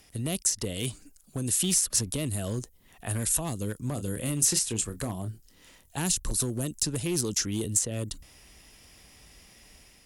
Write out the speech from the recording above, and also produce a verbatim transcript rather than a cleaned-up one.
The next day, when the feast was again held, and her father, mother, and sisters were gone, Ashpuzzle went to the hazel tree and said,